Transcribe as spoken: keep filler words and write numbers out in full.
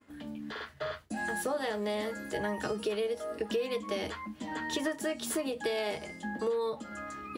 そうだよねってなんか受け入れ受け入れて、傷つきすぎてもう